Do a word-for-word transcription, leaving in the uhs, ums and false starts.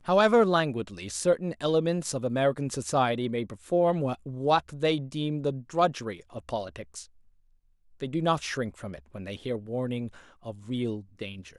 However languidly certain elements of American society may perform what they deem the drudgery of politics, they do not shrink from it when they hear warning of real danger.